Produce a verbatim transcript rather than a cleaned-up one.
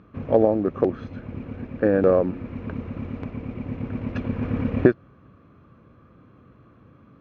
along the coast. And um,